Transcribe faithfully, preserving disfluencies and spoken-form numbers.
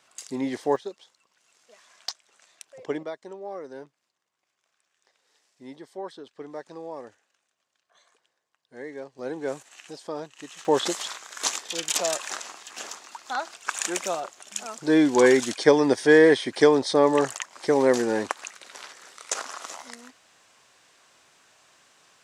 You need your forceps? Yeah. Well, put him back in the water then. You need your forceps, put him back in the water. There you go. Let him go. That's fine. Get your forceps. Where'd you caught? Huh? You're caught. Oh. Dude, Wade, you're killing the fish, you're killing summer, killing everything.